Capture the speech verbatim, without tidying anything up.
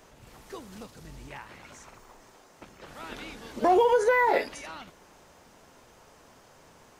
Go look him in the eyes. Bro, what was that?